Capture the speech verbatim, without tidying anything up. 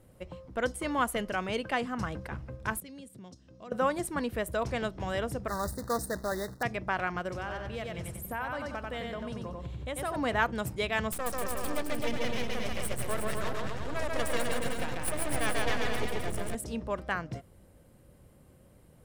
próximo a Centroamérica y Jamaica. Asimismo, Ordóñez manifestó que en los modelos de pronósticos se proyecta que para la madrugada del viernes, sábado y parte del domingo, esa humedad nos llega a nosotros, independientemente de que se forme una depresión tropical. Se generarán precipitaciones importantes.